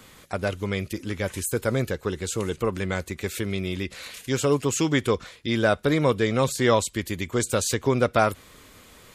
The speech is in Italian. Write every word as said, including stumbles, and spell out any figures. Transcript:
ad argomenti legati strettamente a quelle che sono le problematiche femminili. Io saluto subito il primo dei nostri ospiti di questa seconda parte.